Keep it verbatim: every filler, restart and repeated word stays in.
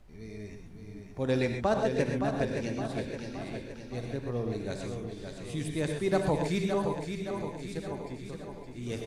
eh, por el empate termina perdiendo, pierde por obligación. Si usted aspira poquito, poquito, poquito, poquito, y